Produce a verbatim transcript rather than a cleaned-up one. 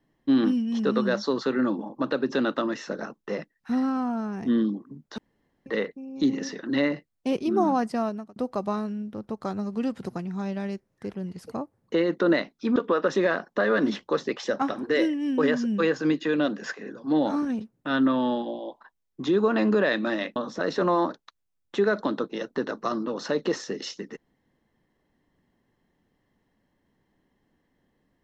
ううん。人と合んうん。奏するのもまた別な楽しさがあって、はーうん。で、い。いいですよね。え、え、今うん。はじゃあ、なんかどっかバンドとか、なんかグループとかに入られてるんですか？えっとね、今ちょっと私が台湾に引っはい。越してきちゃったんあ、うんで、おやす、おうんうんうん。休み中なんですけれども、はい。あのーじゅうごねんぐらい前、最初の中学校の時やってたバンドを再結成してて、